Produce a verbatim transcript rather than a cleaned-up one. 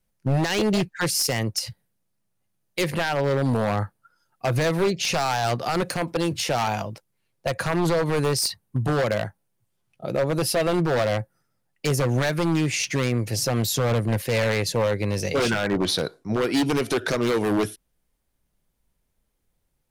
ninety percent, if not a little more, of every child, unaccompanied child, that comes over this border, over the southern border, is a revenue stream for some sort of nefarious organization. Or ninety percent. More, even if they're coming over with